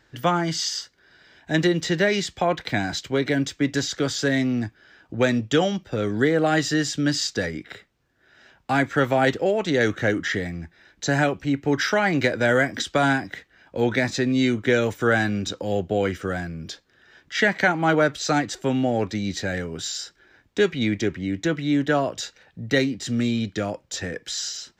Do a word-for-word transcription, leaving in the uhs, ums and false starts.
advice. And in today's podcast, we're going to be discussing when Dumper realizes mistake. I provide audio coaching to help people try and get their ex back or get a new girlfriend or boyfriend. Check out my website for more details. w w w dot date me dot tips.